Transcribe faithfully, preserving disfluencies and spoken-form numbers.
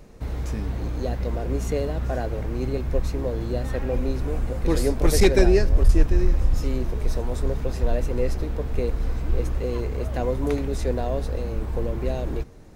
Sí. Y a tomar mi seda para dormir y el próximo día hacer lo mismo. Por, soy un por siete días, por siete días. Sí, porque somos unos profesionales en esto y porque este, estamos muy ilusionados en Colombia.